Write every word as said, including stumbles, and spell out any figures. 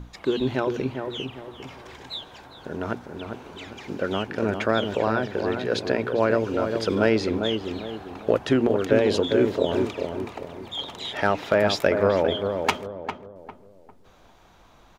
It's good and healthy. healthy, healthy. They're not, they're not, they're not going to try to fly because they just ain't quite old enough. It's amazing what two more days will do for them, how fast they grow.